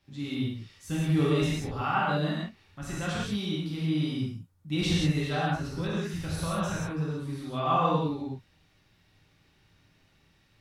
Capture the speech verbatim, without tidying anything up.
de sangue, violência e porrada, né? Mas vocês acham que, que ele deixa de desejar essas coisas e fica só nessa coisa do visual, do...